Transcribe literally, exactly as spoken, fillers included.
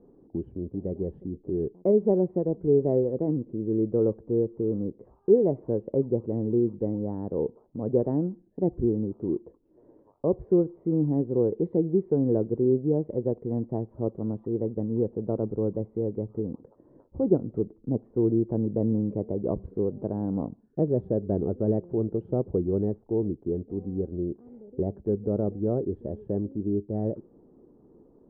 mint idegesítő. Ezzel a szereplővel rendkívüli dolog történik. Ő lesz az egyetlen légyben járó. Magyarán repülni tud. Abszurd színházról és egy viszonylag régi, az ezerkilencszázhatvanas években írt darabról beszélgetünk. Hogyan tud megszólítani bennünket egy abszurd dráma? Ez esetben az a legfontosabb, hogy Ionesco miként tud írni. Legtöbb darabja, és ez sem kivétel,